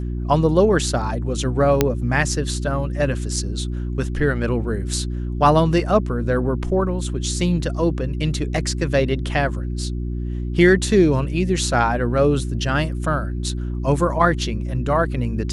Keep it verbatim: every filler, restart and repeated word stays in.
On the lower side was a row of massive stone edifices with pyramidal roofs, while on the upper there were portals which seemed to open into excavated caverns. Here, too, on either side arose the giant ferns, overarching and darkening the